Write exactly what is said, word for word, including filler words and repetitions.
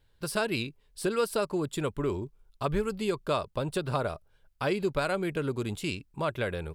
గతసారి సిల్వస్సాకు వచ్చినప్పుడు అభివృద్ధి యొక్క పంచధార ఐదు పారామీటర్లు గురించి మాట్లాడాను.